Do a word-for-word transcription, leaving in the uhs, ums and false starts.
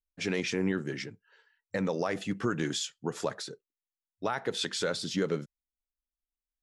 imagination and your vision, and the life you produce reflects it. Lack of success is you have a